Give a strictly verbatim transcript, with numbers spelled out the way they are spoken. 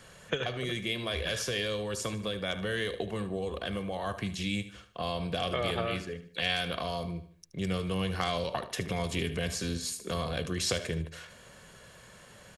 having a game like S A O or something like that, very open world M M O R P G, um, that would be uh-huh. amazing. And um, you know, knowing how our technology advances uh, every second.